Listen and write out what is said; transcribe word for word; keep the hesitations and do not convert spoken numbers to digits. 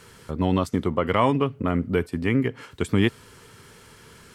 но у нас нету бэкграунда, нам дайте деньги. То есть, ну, есть